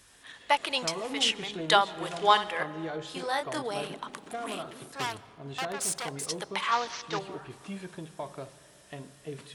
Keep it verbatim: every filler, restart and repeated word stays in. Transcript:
Beckoning to the fisherman, dumb with wonder, he led the way up a point, flight, up steps to the palace door.